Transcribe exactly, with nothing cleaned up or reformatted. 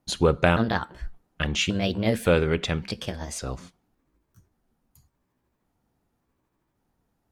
were bound up, and she made no further attempt to kill herself.